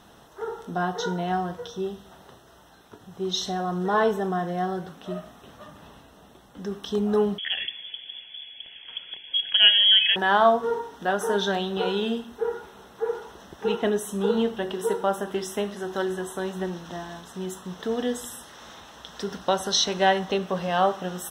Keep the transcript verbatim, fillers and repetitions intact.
bate nela aqui, deixa ela mais amarela do que, do que nunca. Canal, dá o seu joinha aí, clica no sininho para que você possa ter sempre as atualizações das minhas pinturas, que tudo possa chegar em tempo real para você.